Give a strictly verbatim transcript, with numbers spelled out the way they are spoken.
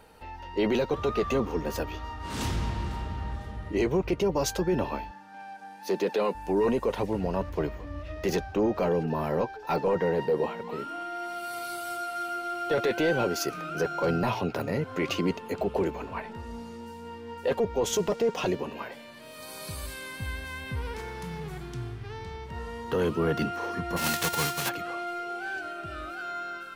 এইবিলাকত তই কেতিয়াও ভুল নাযাবি এইবোৰ কেতিয়াও বাস্তৱেই নহয় যেতিয়া তেওঁৰ পুৰণি কথাবোৰ মনত পৰিব তেতিয়া তোক আৰু মাৰক আগৰ দৰে ব্যৱহাৰ কৰিব তেওঁ তেতিয়াই ভাবিছিল যে কন্যা সন্তানে পৃথিৱীত একো কৰিব নোৱাৰে একো কচুপাতে ফালিব নোৱাৰে তই এইবোৰ এদিন ভুল প্ৰমাণিত কৰিব লাগিব